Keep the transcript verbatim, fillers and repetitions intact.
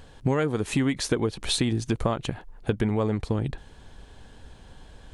Moreover, the few weeks that were to precede his departure had been well employed.